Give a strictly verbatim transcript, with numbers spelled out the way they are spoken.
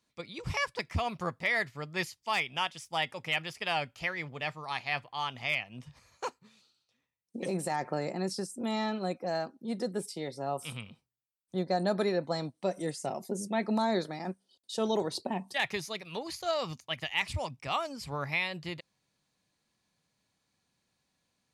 But you have to come prepared for this fight, not just like, okay, I'm just gonna carry whatever I have on hand. Exactly. And it's just, man, like, uh, you did this to yourself. Mm-hmm. You've got nobody to blame but yourself. This is Michael Myers, man. Show a little respect. Yeah, because, like, most of, like, the actual guns were handed